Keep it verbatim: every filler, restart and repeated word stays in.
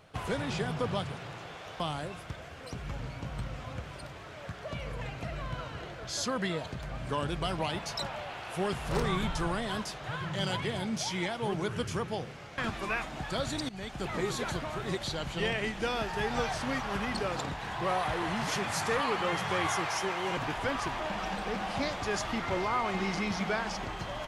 Finish at the bucket. Five. Serbia guarded by Wright. For three, Durant. And again, Seattle with the triple. For that. Doesn't he make the basics look pretty exceptional? Yeah, he does. They look sweet when he does them. Well, he should stay with those basics defensively. They can't just keep allowing these easy baskets.